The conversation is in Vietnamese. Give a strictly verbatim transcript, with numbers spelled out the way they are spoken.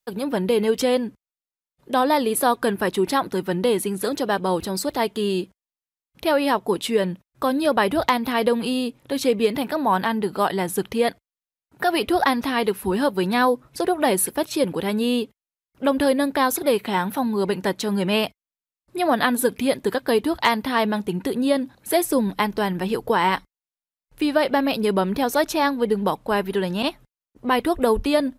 được những vấn đề nêu trên. Đó là lý do cần phải chú trọng tới vấn đề dinh dưỡng cho bà bầu trong suốt thai kỳ. Theo y học cổ truyền, có nhiều bài thuốc an thai đông y được chế biến thành các món ăn được gọi là dược thiện. Các vị thuốc an thai được phối hợp với nhau giúp thúc đẩy sự phát triển của thai nhi, đồng thời nâng cao sức đề kháng phòng ngừa bệnh tật cho người mẹ. Những món ăn dược thiện từ các cây thuốc an thai mang tính tự nhiên, dễ dùng, an toàn và hiệu quả. Vì vậy, ba mẹ nhớ bấm theo dõi trang và đừng bỏ qua video này nhé. Bài thuốc đầu tiên